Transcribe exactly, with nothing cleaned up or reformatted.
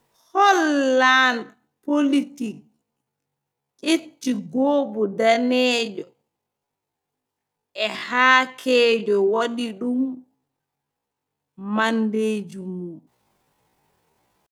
Hollan politik ƴecci goobu daneejo e haakeejo waɗi ɗum mandeeju mum.